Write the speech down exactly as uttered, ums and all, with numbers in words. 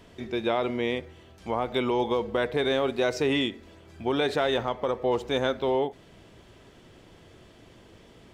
इंतज़ार में वहाँ के लोग बैठे रहे और जैसे ही बुल्ले शाह यहाँ पर पहुँचते हैं तो